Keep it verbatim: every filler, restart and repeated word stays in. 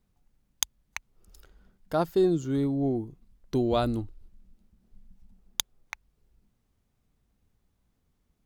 Kafe nzue wo towanu.